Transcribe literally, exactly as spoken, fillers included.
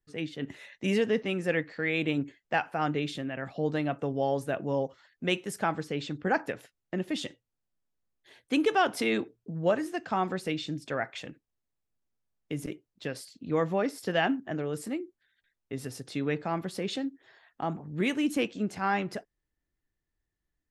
conversation. These are the things that are creating that foundation, that are holding up the walls that will make this conversation productive and efficient. Think about too, what is the conversation's direction? Is it just your voice to them and they're listening? Is this a two-way conversation? Um, really taking time to